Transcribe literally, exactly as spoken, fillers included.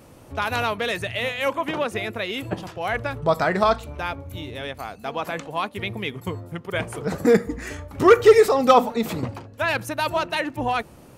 Tá, não, não, beleza. Eu, eu confio em você. Entra aí, fecha a porta. Boa tarde, Rock. Dá, ih, eu ia falar, dá boa tarde pro Rock e vem comigo. Vem por essa. Por que ele só não deu a... Enfim. Não, é pra você dar boa tarde pro Rock.